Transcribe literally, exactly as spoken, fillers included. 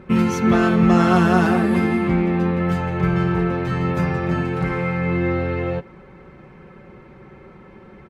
ease my mind.